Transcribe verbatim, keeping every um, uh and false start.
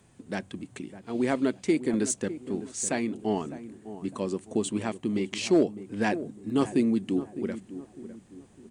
that to be clear. And we have not taken the step to sign on because, of course, we have to make sure that nothing we do would have